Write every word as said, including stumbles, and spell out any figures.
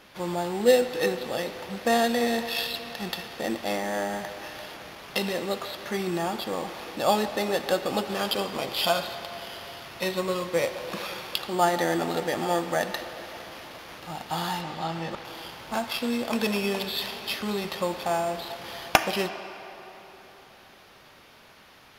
But my lip is like vanished into thin air, and it looks pretty natural. The only thing that doesn't look natural is my chest is a little bit lighter and a little bit more red, but I love it. Actually, I'm going to use Truly Topaz, which is